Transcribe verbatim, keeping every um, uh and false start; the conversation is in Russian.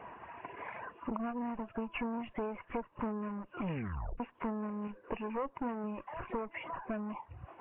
Главное различие между естественными и искусственными природными сообществами.